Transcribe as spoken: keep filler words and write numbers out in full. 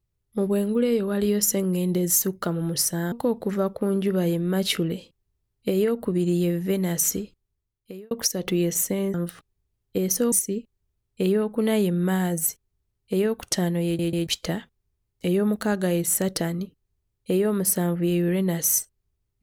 Mu bwengula eyo waliyo sseŋŋendo ezisukka mu musanvu okuva ku njuba ye Mmachule, ey'okubiri ye Venasi, ey'okusatu ye Ssenvu, esoosi, ey'okuna ye Maazi, ey'okutaano ye Jupiter, ey'omukaaga ye Satani, ey'omusanvu ye Uranus,